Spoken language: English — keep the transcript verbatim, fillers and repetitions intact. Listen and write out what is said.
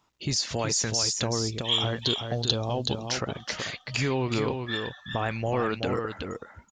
His voice and story are on the album track "Gyo Gyo" by Moroder.